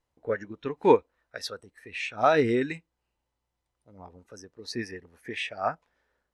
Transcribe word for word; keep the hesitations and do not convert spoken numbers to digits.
o código trocou. Aí você vai ter que fechar ele. Vamos lá, vamos fazer para vocês verem. Eu vou fechar.